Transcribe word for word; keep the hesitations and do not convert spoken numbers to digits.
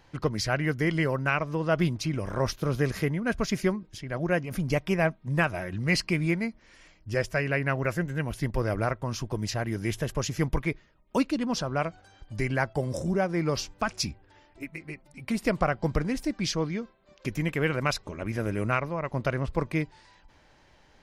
El comisario de Leonardo da Vinci, Los rostros del genio, una exposición se inaugura, en fin, ya queda nada, el mes que viene ya está ahí la inauguración, tendremos tiempo de hablar con su comisario de esta exposición, porque hoy queremos hablar de la conjura de los Pacci. Eh, eh, eh, Cristian, para comprender este episodio, que tiene que ver además con la vida de Leonardo, ahora contaremos por qué,